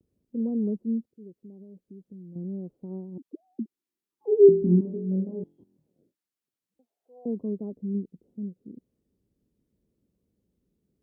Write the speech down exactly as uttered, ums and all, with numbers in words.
Someone listens to its never-ceasing murmur of far out. The soul goes out to meet eternity.